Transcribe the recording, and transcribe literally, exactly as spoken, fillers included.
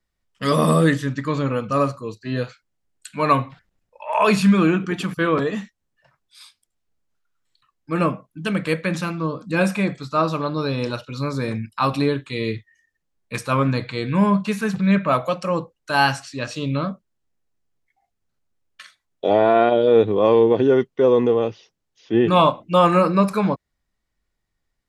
Ay, sentí como se me reventaban las costillas. Bueno, ay, sí me dolió el pecho feo, ¿eh? Bueno, ahorita me quedé pensando, ya ves que pues, estabas hablando de las personas de Outlier que estaban de que no, aquí está disponible para cuatro tasks y así, ¿no? Ah, va- vaya, ¿a dónde vas? Sí. No, no, no, no como,